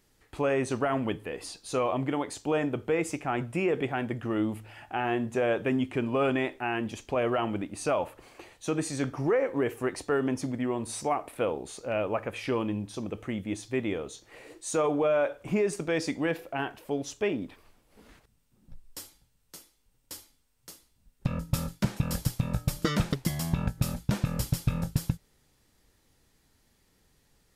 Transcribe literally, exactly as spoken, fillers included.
plays around with this. So I'm going to explain the basic idea behind the groove, and uh, then you can learn it and just play around with it yourself. So this is a great riff for experimenting with your own slap fills, uh, like I've shown in some of the previous videos. So uh, here's the basic riff at full speed.